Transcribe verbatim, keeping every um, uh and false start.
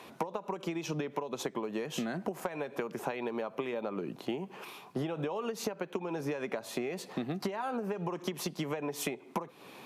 Πρώτα προκυρήσονται οι πρώτες εκλογές, ναι. που φαίνεται ότι θα είναι με απλή αναλογική. Γίνονται όλες οι απαιτούμενες διαδικασίες mm-hmm. και αν δεν προκύψει κυβέρνηση, προ...